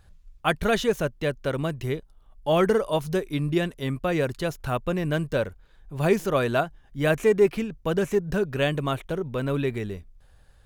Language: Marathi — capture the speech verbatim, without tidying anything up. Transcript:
अठराशे सत्त्यात्तर मध्ये ऑर्डर ऑफ द इंडियन एम्पायरच्या स्थापनेनंतर व्हाईसरॉयला याचे देखील पदसिद्ध ग्रँड मास्टर बनवले गेले.